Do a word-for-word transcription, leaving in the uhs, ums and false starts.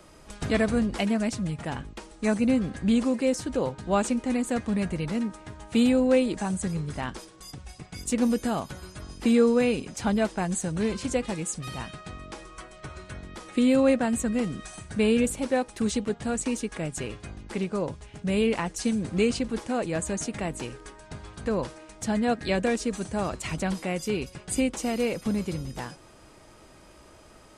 여러분 안녕하십니까? 여기는 미국의 수도 워싱턴에서 보내드리는 브이오에이 방송입니다. 지금부터 브이오에이 저녁 방송을 시작하겠습니다. 브이오에이 방송은 매일 새벽 두 시부터 세 시까지, 그리고 매일 아침 네 시부터 여섯 시까지, 또 저녁 여덟 시부터 자정까지 세 차례 보내드립니다.